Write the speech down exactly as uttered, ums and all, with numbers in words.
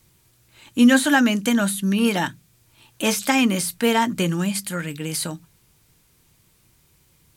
Y no solamente nos mira, está en espera de nuestro regreso.